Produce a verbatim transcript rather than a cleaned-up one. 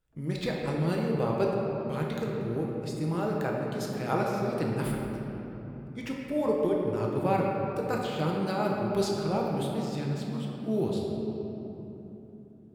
مےٚ چھےٚ المارِیو باپت پارٹیکل بورڈ استعمال کرنہٕ کس خیالس سۭتۍ نفرت۔ یہ چھ پوٗرٕ پٲٹھۍ ناگوار تہٕ تتھ شاندار روپس خلاف یس مےٚ ذہنس منٛز اوس۔